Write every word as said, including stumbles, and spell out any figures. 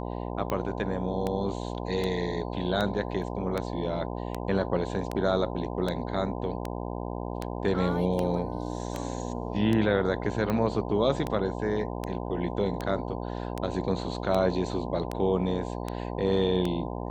Aparte tenemos eh, Finlandia, que es como la ciudad en la cual está inspirada la película Encanto. Ay, qué Tenemos... Sí, bonito. la verdad que es hermoso. Tú vas y parece el pueblito de Encanto, así con sus calles, sus balcones, el,